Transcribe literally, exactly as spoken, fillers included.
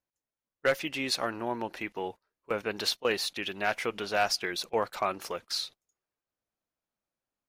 Refugees are normal people who have been displaced due to natural disasters or conflicts.